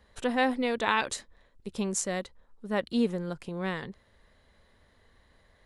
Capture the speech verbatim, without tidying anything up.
"After her, no doubt," the king said, without even looking round.